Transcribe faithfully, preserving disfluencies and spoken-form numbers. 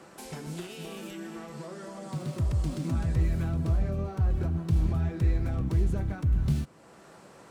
ко мне. Малина, малина, малиновый закат.